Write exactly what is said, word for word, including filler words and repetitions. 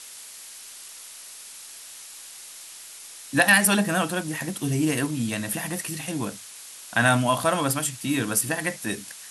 لا انا عايز اقول لك ان انا قلت لك دي حاجات قليله قوي، يعني في حاجات كتير حلوه. انا مؤخرا ما بسمعش كتير، بس في حاجات